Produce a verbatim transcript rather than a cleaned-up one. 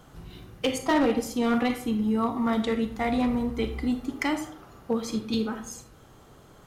Esta versión recibió mayoritariamente críticas positivas.